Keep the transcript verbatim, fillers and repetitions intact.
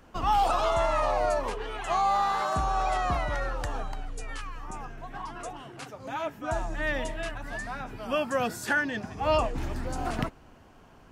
Oh! Oh! That's a mad foul. Hey, that's a mad foul. Lil bro's turning up.